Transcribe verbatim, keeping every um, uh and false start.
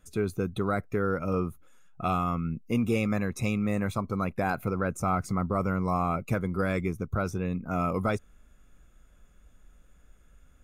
There's the director of um, in-game entertainment or something like that for the Red Sox. And my brother-in-law, Kevin Gregg, is the president uh, or vice